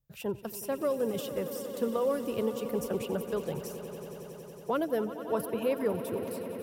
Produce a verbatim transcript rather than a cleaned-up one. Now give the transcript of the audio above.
of several initiatives to lower the energy consumption of buildings. One of them was behavioral tools,